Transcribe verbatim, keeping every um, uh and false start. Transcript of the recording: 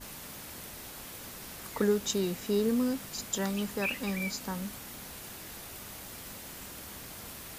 включи фильмы с дженнифер энистон